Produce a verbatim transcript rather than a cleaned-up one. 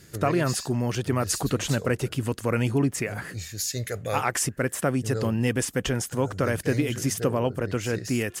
V Taliansku môžete mať skutočné preteky v otvorených uliciach. A ak si predstavíte to nebezpečenstvo, ktoré vtedy existovalo, pretože tie